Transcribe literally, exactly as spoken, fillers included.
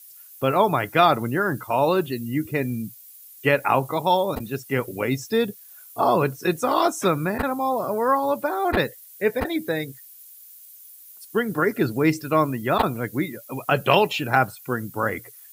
But oh my God, when you're in college and you can get alcohol and just get wasted, oh, it's it's awesome, man. I'm all we're all about it. If anything, spring break is wasted on the young. Like we adults should have spring break.